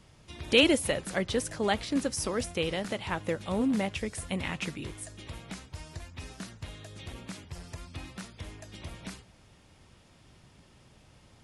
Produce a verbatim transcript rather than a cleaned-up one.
Datasets are just collections of source data that have their own metrics and attributes.